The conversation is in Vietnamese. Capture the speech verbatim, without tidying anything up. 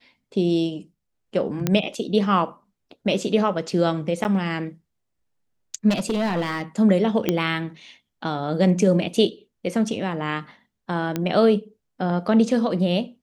Thì kiểu mẹ chị đi họp mẹ chị đi họp ở trường, thế xong là mẹ chị bảo là hôm đấy là hội làng ở gần trường mẹ chị, thế xong chị bảo là: "Ờ, mẹ ơi, ờ, con đi chơi hội nhé."